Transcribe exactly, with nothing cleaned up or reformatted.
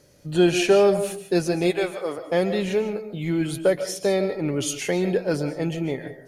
The Shove is a native of Andijan, Uzbekistan and was trained as an engineer.